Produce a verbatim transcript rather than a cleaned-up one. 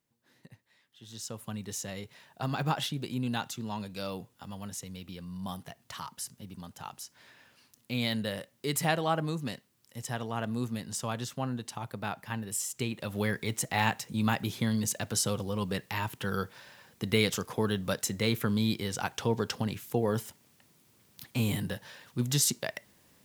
which is just so funny to say. Um, I bought Shiba Inu not too long ago. Um, I want to say maybe a month at tops, maybe month tops. And uh, it's had a lot of movement. It's had a lot of movement. And so I just wanted to talk about kind of the state of where it's at. You might be hearing this episode a little bit after the day it's recorded, but today for me is October twenty-fourth. And we've just,